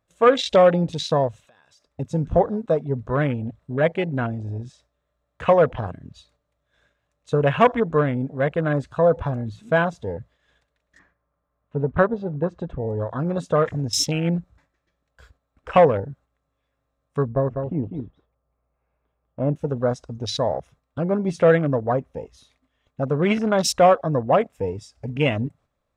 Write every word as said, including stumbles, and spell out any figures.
First, starting to solve fast, it's important that your brain recognizes color patterns. So to help your brain recognize color patterns faster, for the purpose of this tutorial, I'm going to start on the same color for both our cubes and for the rest of the solve. I'm going to be starting on the white face. Now the reason I start on the white face, again,